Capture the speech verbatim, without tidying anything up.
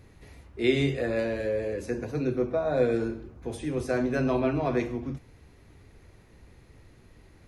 Et euh, cette personne ne peut pas euh, poursuivre sa Hamida normalement avec beaucoup de...